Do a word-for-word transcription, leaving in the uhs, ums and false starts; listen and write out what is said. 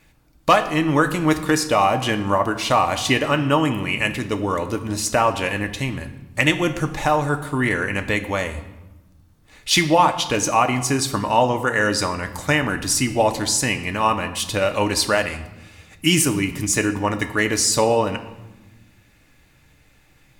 But in working with Chris Dodge and Robert Shaw, she had unknowingly entered the world of nostalgia entertainment, and it would propel her career in a big way. She watched as audiences from all over Arizona clamored to see Walter sing in homage to Otis Redding, easily considered one of the greatest soul and